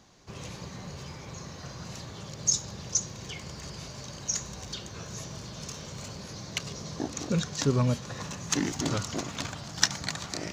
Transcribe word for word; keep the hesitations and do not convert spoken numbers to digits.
Terus kecil banget. Nah.